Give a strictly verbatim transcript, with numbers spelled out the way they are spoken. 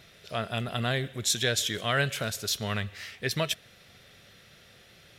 And, and I would suggest to you, our interest this morning is much